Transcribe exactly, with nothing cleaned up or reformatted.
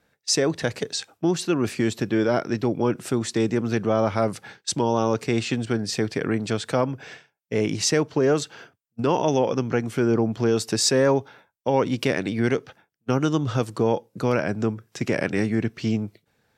sell tickets. Most of them refuse to do that. They don't want full stadiums. They'd rather have small allocations when Celtic Rangers come. Uh, you sell players. Not a lot of them bring through their own players to sell. Or you get into Europe. None of them have got, got it in them to get into a European